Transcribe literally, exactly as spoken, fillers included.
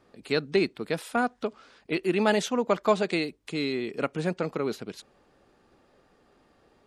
che ha detto, che ha fatto, e, e rimane solo qualcosa che, che rappresenta ancora questa persona.